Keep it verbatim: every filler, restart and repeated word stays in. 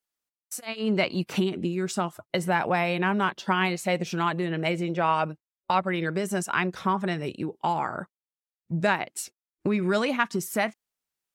saying that you can't view yourself as that way. And I'm not trying to say that you're not doing an amazing job operating your business. I'm confident that you are. But we really have to set